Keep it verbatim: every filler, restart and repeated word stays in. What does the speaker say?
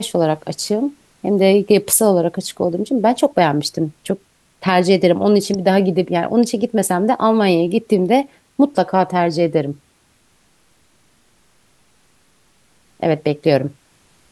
olarak açığım hem de yapısal olarak açık olduğum için ben çok beğenmiştim. Çok tercih ederim. Onun için bir daha gidip yani onun için gitmesem de Almanya'ya gittiğimde mutlaka tercih ederim. Evet bekliyorum.